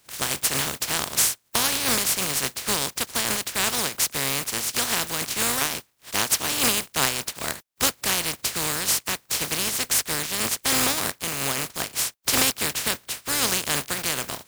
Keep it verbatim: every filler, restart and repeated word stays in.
flights and hotels. All you're missing is a tool to plan the travel experiences you'll have once you arrive. That's why you need Viator. Book guided tours, activities, excursions, and more in one place to make your trip truly unforgettable.